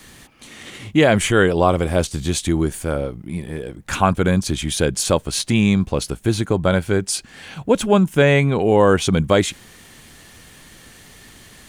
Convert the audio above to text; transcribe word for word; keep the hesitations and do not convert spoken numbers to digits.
Yeah, I'm sure a lot of it has to just do with uh, you know, confidence, as you said, self-esteem, plus the physical benefits. What's one thing or some advice